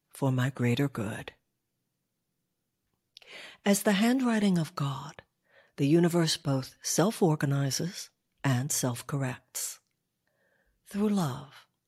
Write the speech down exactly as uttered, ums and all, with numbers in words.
for my greater good. As the handwriting of God, the universe both self-organizes and self-corrects. Through love,